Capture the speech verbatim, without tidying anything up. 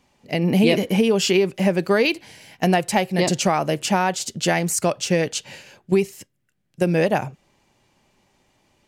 And he yep. he or she have, have agreed, and they've taken it yep. to trial. They've charged James Scott Church with the murder.